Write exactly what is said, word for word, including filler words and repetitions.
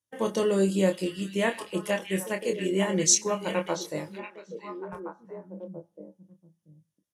potoloegiak egiteak ekar dezake bidean eskuak harrapatzeak.